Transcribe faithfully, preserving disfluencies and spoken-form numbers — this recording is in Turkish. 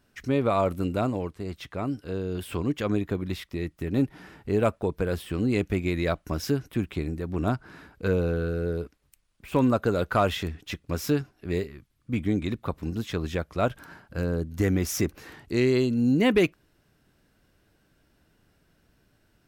ve ardından ortaya çıkan e, sonuç Amerika Birleşik Devletleri'nin e, Rakka operasyonunu Y P G'li yapması, Türkiye'nin de buna e, sonuna kadar karşı çıkması ve bir gün gelip kapımızı çalacaklar e, demesi. E, ne bek